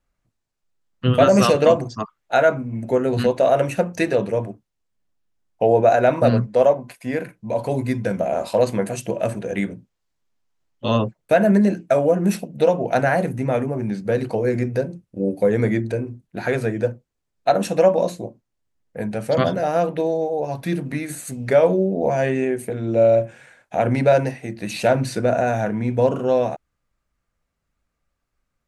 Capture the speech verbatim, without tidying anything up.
فانا مش بالظبط هضربه. صح. انا بكل مم. بساطه انا مش هبتدي اضربه. هو بقى لما مم. بتضرب كتير بقى قوي جدا، بقى خلاص ما ينفعش توقفه تقريبا. اه. فانا من الاول مش هضربه، انا عارف دي معلومه بالنسبه لي قويه جدا وقيمه جدا لحاجه زي ده. انا مش هضربه اصلا. انت فاهم، صح. انا هاخده هطير بيه في الجو، هي في ال هرميه بقى ناحيه الشمس، بقى هرميه بره.